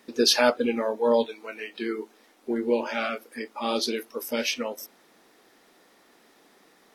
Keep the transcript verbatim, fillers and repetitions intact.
this happen in our world, and when they do, we will have a positive professional